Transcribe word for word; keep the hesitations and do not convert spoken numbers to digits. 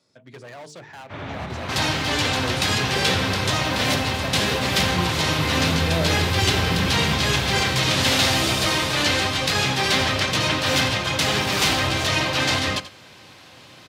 Because I also have a job as